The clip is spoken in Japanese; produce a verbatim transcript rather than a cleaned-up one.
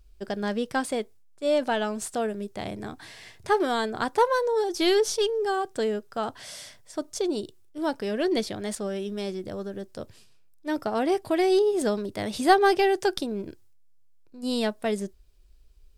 とかなびかせてバランス取るみたいな、多分あの頭の重心がというかそっちにうまく寄るんでしょうね、そういうイメージで踊ると。なんかあれこれいいぞみたいな、膝曲げる時にやっぱりずっ